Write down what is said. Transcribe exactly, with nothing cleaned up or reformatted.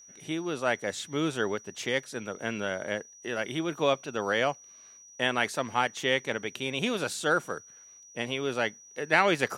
he was like a schmoozer with the chicks and the and the uh, like. He would go up to the rail, and like some hot chick in a bikini. He was a surfer, and he was like. Now he's a